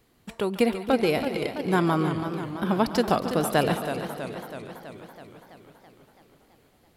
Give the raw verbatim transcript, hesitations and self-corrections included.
att greppa det när man har varit ett tag på ett ställe.